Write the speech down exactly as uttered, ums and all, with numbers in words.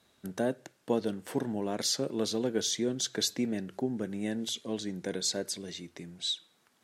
En igualtat, poden formular-se les al·legacions que estimen convenients els interessats legítims.